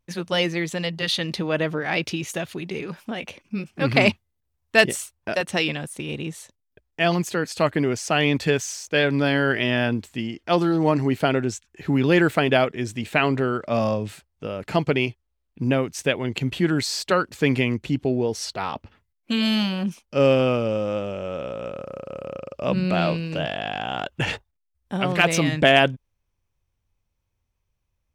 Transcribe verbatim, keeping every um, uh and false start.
with lasers in addition to whatever I T stuff we do. Like, okay, mm-hmm. that's yeah. that's how you know it's the eighties. Alan starts talking to a scientist down there, and the elderly one who we found out is who we later find out is the founder of the company notes that when computers start thinking, people will stop. Hmm. Uh, about mm. that. Oh, I've got man. some bad